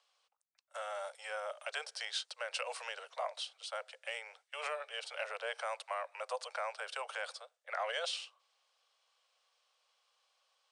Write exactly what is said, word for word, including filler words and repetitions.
uh, je identities te managen over meerdere clouds. Dus dan heb je één user, die heeft een Azure A D account, maar met dat account heeft hij ook rechten in A W S,